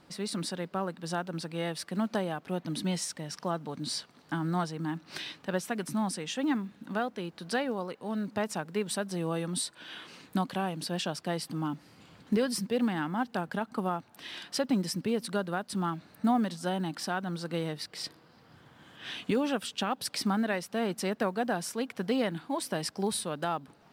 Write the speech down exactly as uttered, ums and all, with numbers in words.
Visums arī palika bez Ādama Zagievska, nu tajā, protams, miesiskajās klātbūtnes um, nozīmē. Tāpēc tagad es nolasīšu viņam veltītu dzejoli un pēcāk divus atdzīvojumus no krājuma Svešā skaistumā. divdesmit pirmajā martā Krakovā, septiņdesmit piecu gadu vecumā, nomirst dzejnieks Ādams Zagajevskis. Jūžafs Čapskis man reiz teica, ja tev gadās slikta diena, uztais kluso dabu.